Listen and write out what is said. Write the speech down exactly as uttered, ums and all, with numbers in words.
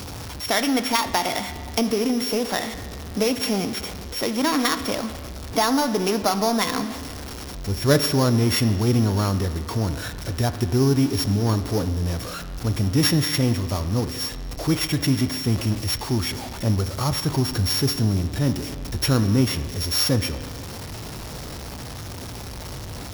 Starting to chat better, and dating safer. They've changed, so you don't have to. Download the new Bumble now. With threats to our nation waiting around every corner, adaptability is more important than ever. When conditions change without notice, quick strategic thinking is crucial, and with obstacles consistently impending, determination is essential.